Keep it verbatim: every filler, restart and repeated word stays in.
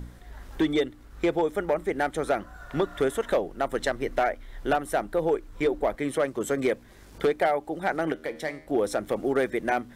Tuy nhiên, Hiệp hội Phân bón Việt Nam cho rằng mức thuế xuất khẩu năm phần trăm hiện tại làm giảm cơ hội, hiệu quả kinh doanh của doanh nghiệp. Thuế cao cũng hạ năng lực cạnh tranh của sản phẩm ure Việt Nam